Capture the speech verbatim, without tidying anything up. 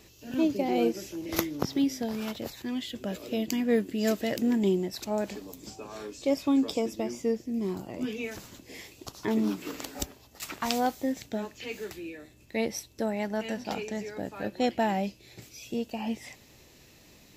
Hey guys, Sweet Sylvia. I just finished a book. Here's my review of it, and the name is called Just One Kiss by Susan Mallard. Um, I love this book. Great story. I love this author's book. Okay, bye. See you guys.